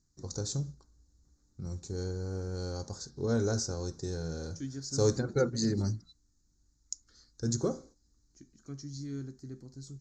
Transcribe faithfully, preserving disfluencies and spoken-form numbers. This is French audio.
Déportation. Donc, euh, à part... ouais, là, ça aurait été, euh, Tu veux dire ça ça aurait été un peu abusé, ouais. T'as dit quoi? Tu- Quand tu dis euh, la téléportation,